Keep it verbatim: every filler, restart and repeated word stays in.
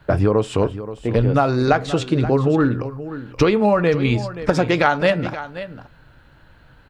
Καθεί ο Ρώσος, να αλλάξει το σκηνικό ούλο. Και όχι μόνο εμείς, θα και κανένα.